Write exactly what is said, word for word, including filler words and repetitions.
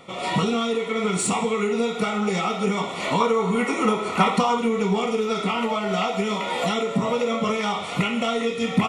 പതിനായിരക്കണക്കിന് സഭകൾ എഴുന്നേൽക്കാനുള്ള ആഗ്രഹം, ഓരോ വീടുകളും കർത്താവിലൂടെ വേർതിരിഞ്ഞ് കാണുവാനുള്ള ആഗ്രഹം. ഞാൻ ഒരു പ്രവചനം പറയാം. രണ്ടായിരത്തി